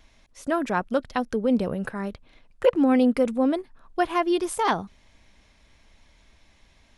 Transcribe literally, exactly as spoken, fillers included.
Snowdrop looked out the window and cried, "Good morning, good woman. What have you to sell?"